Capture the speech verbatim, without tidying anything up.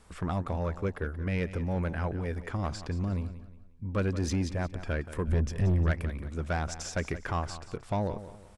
from alcoholic liquor may at the moment outweigh the cost in money, but a diseased appetite forbids any reckoning of the vast psychic cost that followed.